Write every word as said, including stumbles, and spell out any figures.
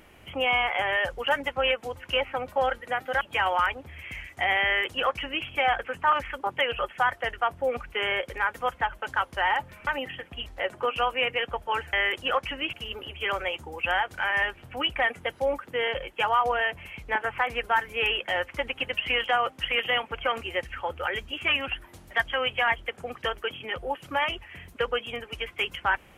Urzędy wojewódzkie są koordynatorami działań i oczywiście zostały w sobotę już otwarte dwa punkty na dworcach P K P, sami wszystkich w Gorzowie, Wielkopolsce i oczywiście i w Zielonej Górze. W weekend te punkty działały na zasadzie bardziej wtedy, kiedy przyjeżdżały, przyjeżdżają pociągi ze wschodu, ale dzisiaj już zaczęły działać te punkty od godziny ósmej do godziny dwudziestej czwartej.